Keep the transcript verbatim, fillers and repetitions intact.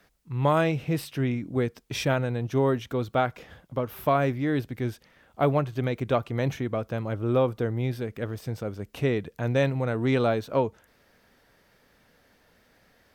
My history with Shannon and George goes back about five years because I wanted to make a documentary about them. I've loved their music ever since I was a kid. And then when I realized, oh,